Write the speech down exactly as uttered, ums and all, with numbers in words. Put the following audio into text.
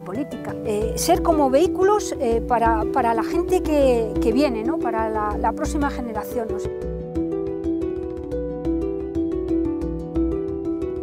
política. Eh, ser como vehículos eh, para, para la gente que, que viene, ¿no? Para la, la próxima generación, ¿no?